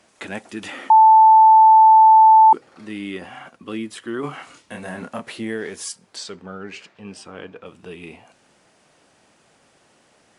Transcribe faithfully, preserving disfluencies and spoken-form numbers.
connected the bleed screw, and then up here it's submerged inside of the